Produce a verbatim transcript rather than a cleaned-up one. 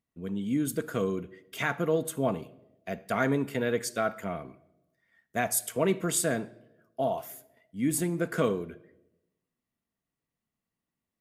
when you use the code capital twenty at diamond kinetics dot com. That's twenty percent off using the code